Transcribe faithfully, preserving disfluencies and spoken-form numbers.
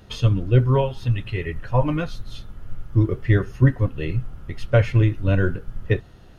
Some liberal syndicated columnists who appear frequently, especially Leonard Pitts.